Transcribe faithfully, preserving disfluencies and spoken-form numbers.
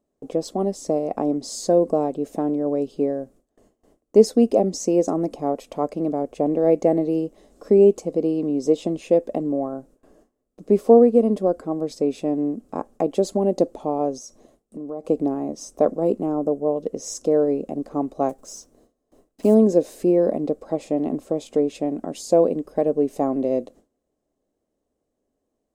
I just want to say I am so glad you found your way here. This week, M C is on the couch talking about gender identity, creativity, musicianship, and more. But before we get into our conversation, I, I just wanted to pause and recognize that right now the world is scary and complex. Feelings of fear and depression and frustration are so incredibly founded.